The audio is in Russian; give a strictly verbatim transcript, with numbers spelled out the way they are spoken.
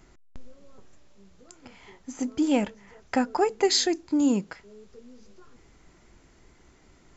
сбер какой ты шутник